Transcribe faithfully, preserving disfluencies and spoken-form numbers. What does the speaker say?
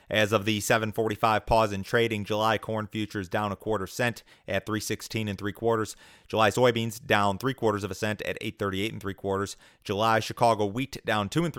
As of the seven forty-five pause in trading, July corn futures down a quarter cent at three sixteen and three quarters. July soybeans down three quarters of a cent at eight thirty-eight and three quarters. July Chicago wheat down two and